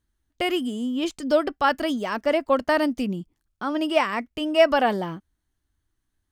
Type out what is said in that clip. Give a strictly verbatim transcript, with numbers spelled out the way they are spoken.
ಆಕ್ಟರಿಗಿ ಇಷ್ಟ್ ದೊಡ್ಡ್ ಪಾತ್ರ ಯಾಕರೇ ಕೊಡ್ತಾರಂತೀನಿ. ಅವನಿಗಿ ಆಕ್ಟಿಂಗೇ ಬರಲ್ಲಾ.